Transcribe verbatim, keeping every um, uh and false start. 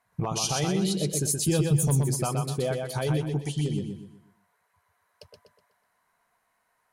Wahrscheinlich existierten vom Gesamtwerk keine Kopien.